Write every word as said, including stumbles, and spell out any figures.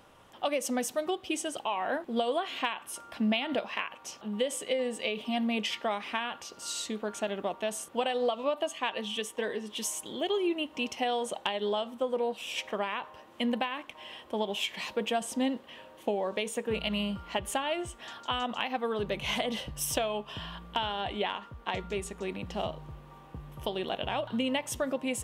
Okay, so my sprinkled pieces are Lola Hat's Commando Hat. This is a handmade straw hat. Super excited about this. What I love about this hat is just there is just little unique details. I love the little strap in the back, the little strap adjustment for basically any head size. Um, I have a really big head, so uh, yeah, I basically need to fully let it out. The next sprinkle piece